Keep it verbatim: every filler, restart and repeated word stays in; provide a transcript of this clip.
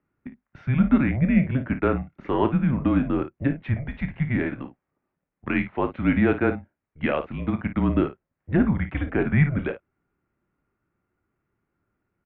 Cylinder എങ്ങനെയെങ്കിലും കിട്ടാൻ സാധ്യതയുണ്ടോ എന്ന് ഞാൻ ചിന്തിച്ചിരിക്കുകയായിരുന്നു. ബ്രേക്ക്ഫാസ്റ്റ് റെഡിയാക്കാൻ ഗ്യാസ് സിലിണ്ടർ കിട്ടുമെന്ന് ഞാൻ ഒരിക്കലും കരുതിയിരുന്നില്ല.